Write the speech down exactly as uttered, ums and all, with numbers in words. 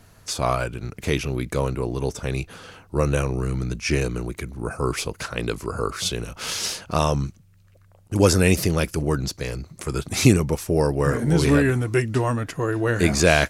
side, and occasionally we'd go into a little tiny rundown room in the gym and we could rehearse, or kind of rehearse, you know. Um, it wasn't anything like the Warden's Band for the, you know, before where. Right, and this is where had, you're in the big dormitory warehouse. Exactly.